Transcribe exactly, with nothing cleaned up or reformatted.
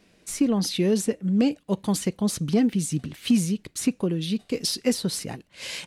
silencieuses, mais aux conséquences bien visibles, physiques, psychologiques et sociales.